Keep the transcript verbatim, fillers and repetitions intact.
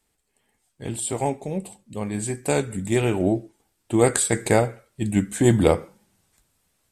Elle se rencontre dans les États du Guerrero, d'Oaxaca et de Puebla.